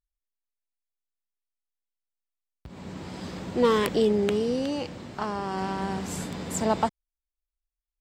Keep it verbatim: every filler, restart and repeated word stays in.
Nah, ini uh, selepas